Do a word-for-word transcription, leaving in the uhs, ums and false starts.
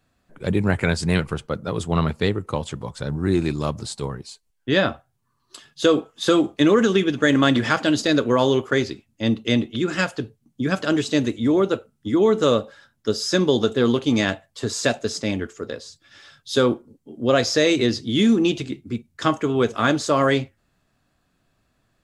I didn't recognize the name at first, but that was one of my favorite culture books. I really love the stories. Yeah. So, so in order to lead with the brain and mind, you have to understand that we're all a little crazy, and and you have to you have to understand that you're the you're the the symbol that they're looking at to set the standard for this. So what I say is, you need to get, be comfortable with, I'm sorry.